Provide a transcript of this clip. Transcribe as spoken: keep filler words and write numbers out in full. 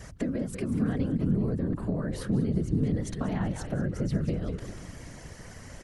The risk of running the northern course when it is menaced by icebergs is revealed.